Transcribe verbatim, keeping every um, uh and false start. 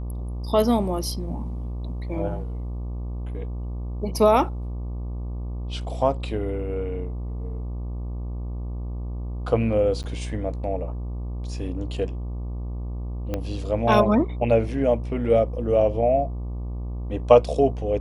trois ans, moi, sinon. hein. Donc, euh, Ouais, ok. Et toi? Je crois que euh, comme euh, ce que je suis maintenant là, c'est nickel. On vit Ah vraiment. ouais? On a vu un peu le, a- le avant, mais pas trop pour